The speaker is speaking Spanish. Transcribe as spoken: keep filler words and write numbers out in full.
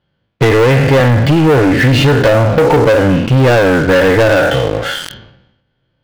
pero este antiguo edificio tampoco permitía albergar a todos.